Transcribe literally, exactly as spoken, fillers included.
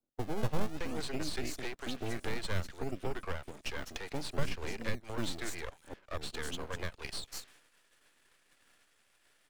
The whole thing was in the city papers a few days after with a photograph of Jeff taken specially at Ed Moore's studio, upstairs over Netley's.